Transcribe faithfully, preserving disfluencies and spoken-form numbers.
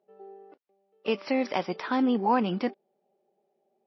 It serves as a timely warning to